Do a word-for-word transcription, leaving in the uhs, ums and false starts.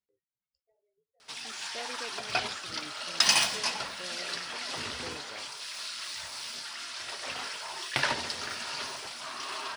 He studied at universities in Madrid, Berlin, and Basel.